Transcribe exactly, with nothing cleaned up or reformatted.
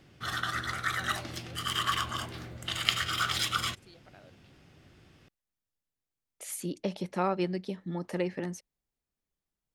Sí, es que estaba viendo que es mucha la diferencia.